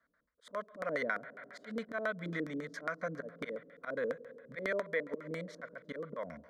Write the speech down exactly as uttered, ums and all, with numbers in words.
सरकाराया silica बिलोनि सा-सानजा Cape आरो बे अफ बेंगलनि साखाथियाव दं।